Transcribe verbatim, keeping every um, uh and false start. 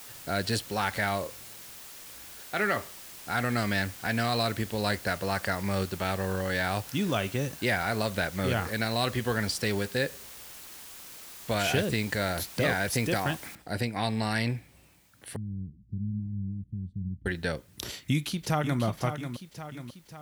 uh, just blackout. I don't know. I don't know, man. I know a lot of people like that blackout mode, the battle royale. You like it? Yeah, I love that mode, yeah. and a lot of people are gonna stay with it. But Should. I think, uh, yeah, I think the, I think online for the new Modern Warfare is gonna be pretty dope. You keep talking you about keep fucking. Talking, you keep talking. You keep talking.